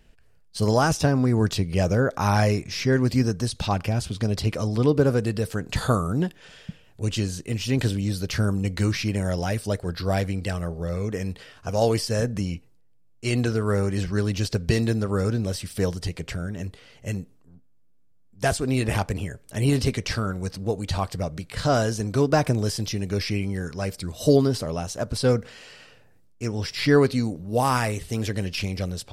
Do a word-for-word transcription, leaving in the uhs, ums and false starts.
So the last time we were together, I shared with you that this podcast was going to take a little bit of a different turn, which is interesting because we use the term negotiating our life like we're driving down a road. And I've always said the end of the road is really just a bend in the road unless you fail to take a turn. And, and that's what needed to happen here. I needed to take a turn with what we talked about because, and go back and listen to Negotiating Your Life Through Wholeness, our last episode. It will share with you why things are going to change on this